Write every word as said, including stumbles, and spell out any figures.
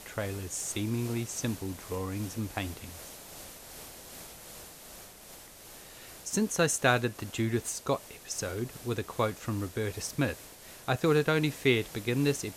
trailer's seemingly simple drawings and paintings. Since I started the Judith Scott episode with a quote from Roberta Smith, I thought it only fair to begin this episode